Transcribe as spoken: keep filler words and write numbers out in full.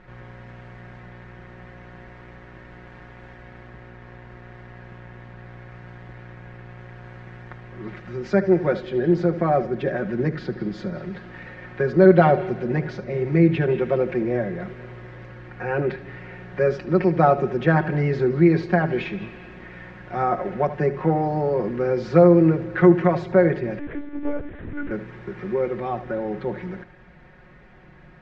The second question, insofar as the, uh, the N I Cs are concerned, there's no doubt that the N I Cs are a major and developing area, and there's little doubt that the Japanese are re-establishing uh, what they call the zone of co-prosperity. I think that's the word of art they're all talking about.